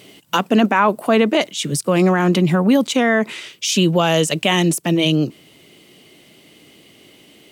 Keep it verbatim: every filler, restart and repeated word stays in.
up and about quite a bit. She was going around in her wheelchair. She was, again, spending